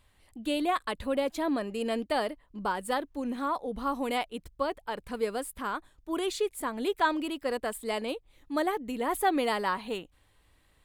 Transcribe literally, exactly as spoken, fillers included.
गेल्या आठवड्याच्या मंदीनंतर बाजार पुन्हा उभा होण्याइतपत अर्थव्यवस्था पुरेशी चांगली कामगिरी करत असल्याने मला दिलासा मिळाला आहे.